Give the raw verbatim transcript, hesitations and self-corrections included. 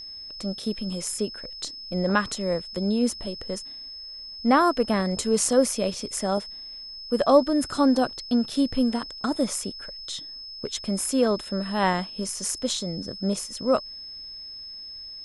and keeping his secret in the matter of the newspapers, now began to associate itself with Alban's conduct in keeping that other secret, which concealed from her his suspicions of Missus Rooke.